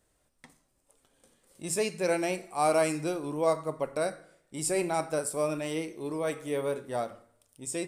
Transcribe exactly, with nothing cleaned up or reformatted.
இசைத்திறனை ஆராய்ந்து உருவாக்கப்பட்ட இசை நாத்த சோதனையை உருவாக்கியவர் யார்? இசை